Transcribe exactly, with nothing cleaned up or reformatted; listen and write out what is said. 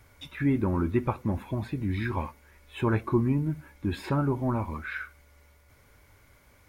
Situé dans le département français du Jura, sur la commune de Saint-Laurent-la-Roche.